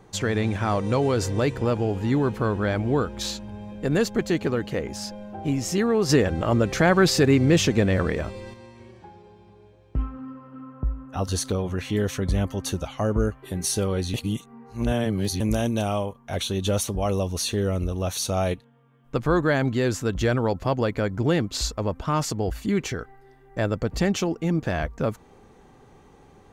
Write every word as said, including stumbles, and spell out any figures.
demonstrating how NOAA's lake-level viewer program works. In this particular case, he zeroes in on the Traverse City, Michigan area. I'll just go over here, for example, to the harbor. And so as you and then now actually adjust the water levels here on the left side. The program gives the general public a glimpse of a possible future and the potential impact of